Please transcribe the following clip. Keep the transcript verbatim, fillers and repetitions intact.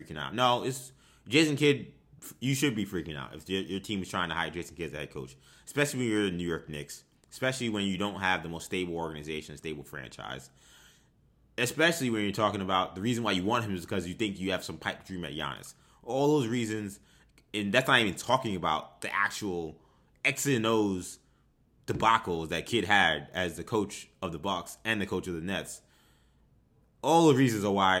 freaking out. No, it's Jason Kidd. You should be freaking out if your, your team is trying to hire Jason Kidd as a head coach, especially when you're the New York Knicks, especially when you don't have the most stable organization, stable franchise. Especially when you're talking about the reason why you want him is because you think you have some pipe dream at Giannis. All those reasons, and that's not even talking about the actual X's and O's debacles that Kidd had as the coach of the Bucks and the coach of the Nets. All the reasons are why